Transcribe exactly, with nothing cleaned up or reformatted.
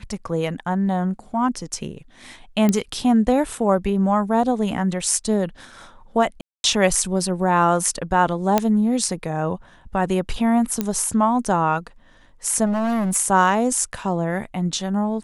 practically an unknown quantity, and it can therefore be more readily understood what interest was aroused about eleven years ago by the appearance of a small dog, similar in size, color, and general